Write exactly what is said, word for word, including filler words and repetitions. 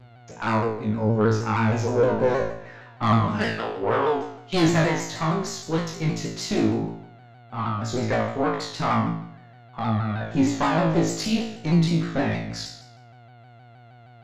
out in over his eyes a little bit. Um, what in the world? He's had his tongue split into two, uh, so he's got a forked tongue. Uh, he's filed his teeth into fangs.